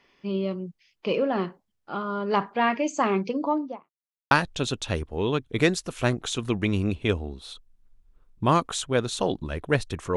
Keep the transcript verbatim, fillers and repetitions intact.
thì, ừm, kiểu là, ờ, lập ra cái sàn chứng khoán giả. Flat as a table against the flanks of the ringing hills. Marks where the Salt Lake rested for